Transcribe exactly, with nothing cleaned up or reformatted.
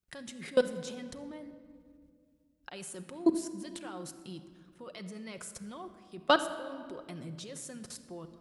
Can't you hear the gentleman? I suppose the trout eat, for at the next knock he passed on to an adjacent spot.